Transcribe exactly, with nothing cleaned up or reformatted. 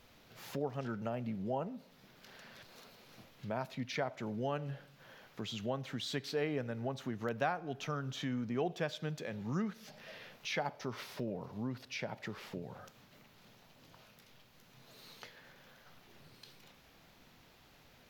four hundred ninety-one. Matthew chapter one, verses one through six a, and then once we've read that, we'll turn to the Old Testament and Ruth chapter four. Ruth chapter four.